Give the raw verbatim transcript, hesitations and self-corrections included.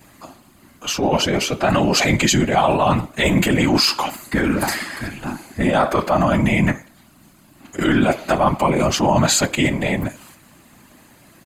suosiossa tämän uushenkisyyden alla on enkeliusko. Kyllä, kyllä. Ja tota noin niin yllättävän paljon Suomessakin niin